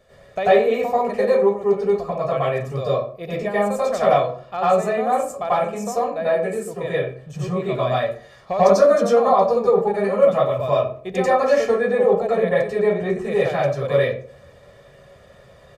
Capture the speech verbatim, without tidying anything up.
তাই এই ফল খেলে রোগ প্রতিরোধ ক্ষমতা বাড়ে দ্রুত। এটি ক্যান্সার ছাড়াও আলজাইমার্স, পার্কিনসন, ডায়াবেটিস রোগের ঝুঁকি কমায়। হজমের জন্য অত্যন্ত উপকারী হলো ড্রাগন ফল। এটি আমাদের শরীরের উপকারী ব্যাকটেরিয়া বৃদ্ধিতে সাহায্য করে।